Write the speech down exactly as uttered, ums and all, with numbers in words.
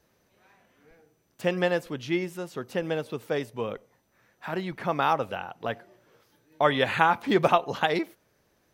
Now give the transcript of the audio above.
ten minutes with Jesus or ten minutes with Facebook? How do you come out of that? Like, are you happy about life?